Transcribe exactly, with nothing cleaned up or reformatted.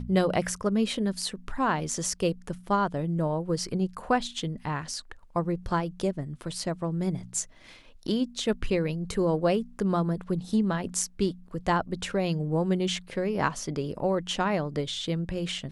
No exclamation of surprise escaped the father, nor was any question asked or reply given for several minutes, each appearing to await the moment when he might speak without betraying womanish curiosity or childish impatience.